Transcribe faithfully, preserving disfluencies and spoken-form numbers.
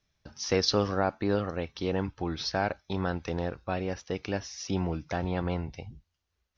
Accesos rápidos requieren pulsar y mantener varias teclas simultáneamente.